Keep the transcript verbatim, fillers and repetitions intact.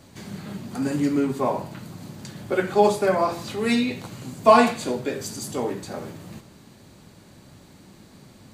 and then you move on. But of course there are three vital bits to storytelling.